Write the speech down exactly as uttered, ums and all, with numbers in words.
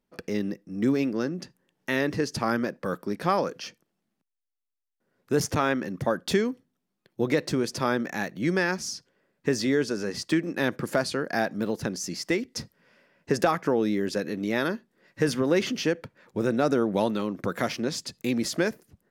in New England and his time at Berkeley College. This time in part two, we'll get to his time at UMass, his years as a student and professor at Middle Tennessee State, his doctoral years at Indiana, his relationship with another well-known percussionist, Amy Smith,